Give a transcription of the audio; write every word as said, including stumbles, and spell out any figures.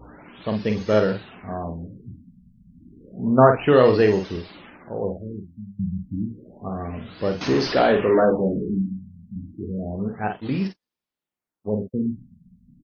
something better. Um, not sure I was able to. Um, but this guy is a legend. At least when it comes